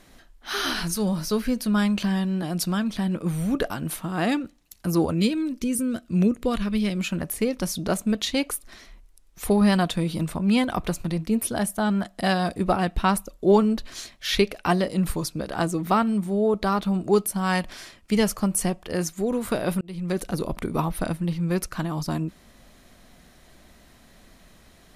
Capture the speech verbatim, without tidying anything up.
So, so viel zu meinem kleinen, äh, zu meinem kleinen Wutanfall. So, neben diesem Moodboard habe ich ja eben schon erzählt, dass du das mitschickst. Vorher natürlich informieren, ob das mit den Dienstleistern äh, überall passt und schick alle Infos mit. Also wann, wo, Datum, Uhrzeit, wie das Konzept ist, wo du veröffentlichen willst, also ob du überhaupt veröffentlichen willst, kann ja auch sein,